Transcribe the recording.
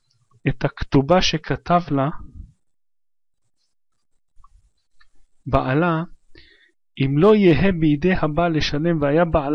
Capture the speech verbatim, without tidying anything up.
את הכתובה שכתב לה בעלה, אם לא יהיה בידי הבעל לשלם והיה בעלה